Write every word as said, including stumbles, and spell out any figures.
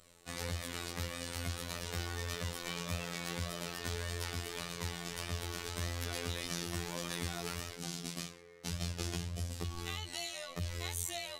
É meu, é seu,